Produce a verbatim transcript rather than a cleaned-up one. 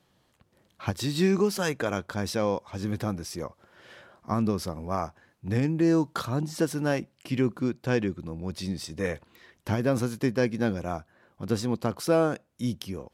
はちじゅうごさいから会社を始めたんですよ。安藤さんは年齢を感じさせない気力体力の持ち主で、対談させていただきながら私もたくさんいい気を